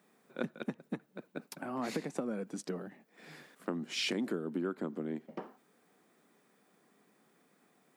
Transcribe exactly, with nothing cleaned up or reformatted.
Oh, I think I saw that at the store. From Schenker Beer Company.